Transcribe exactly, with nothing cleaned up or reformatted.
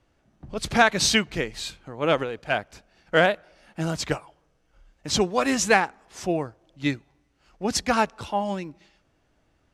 Let's pack a suitcase or whatever they packed, all right? And let's go. And so what is that for you? What's God calling